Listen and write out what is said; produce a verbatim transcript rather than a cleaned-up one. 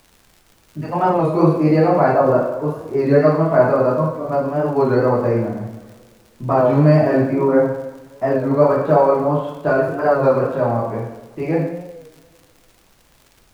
देखो मैं उसको उस एरिया का फायदा होता उस एरिया का तुम्हें फायदा बताता हूँ। मैं तुम्हें वो जगह बताई मैंने, बाजू में एलपीयू है, एलपीयू का बच्चा ऑलमोस्ट चालीस से पचास हज़ार बच्चा है वहाँ पे, ठीक है।